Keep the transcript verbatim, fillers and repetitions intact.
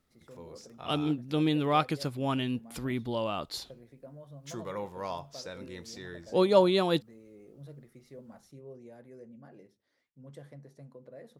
Close. Um, I mean, the Rockets have won in three blowouts. True, but overall, seven-game series. Well, yo, you know, it...